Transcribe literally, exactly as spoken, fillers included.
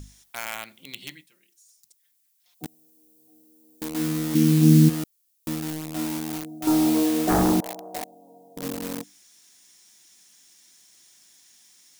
and inhibitories.